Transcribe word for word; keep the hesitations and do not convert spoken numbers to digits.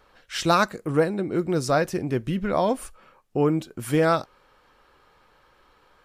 schlag random irgendeine Seite in der Bibel auf und wer